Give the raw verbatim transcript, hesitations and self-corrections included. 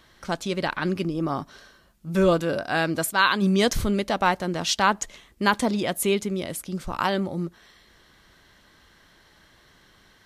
Quartier wieder angenehmer würde. Ähm, das war animiert von Mitarbeitern der Stadt. Nathalie erzählte mir, es ging vor allem um